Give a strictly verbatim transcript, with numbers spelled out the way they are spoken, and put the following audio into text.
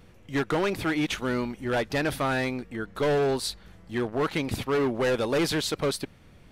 you're going through each room, you're identifying your goals, you're working through where the laser's supposed to